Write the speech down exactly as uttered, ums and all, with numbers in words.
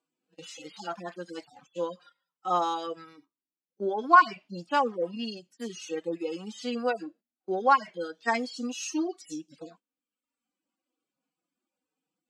学校，他就在讲说，呃，国外比较容易自学的原因，是因为国外的占星书籍比较